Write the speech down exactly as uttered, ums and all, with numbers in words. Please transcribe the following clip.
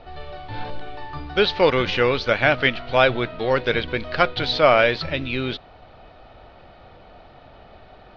This photo shows the half-inch plywood board that has been cut to size and used